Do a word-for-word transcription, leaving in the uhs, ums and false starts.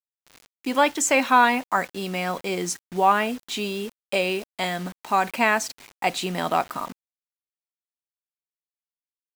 If you'd like to say hi, our email is y g a m podcast at gmail dot com.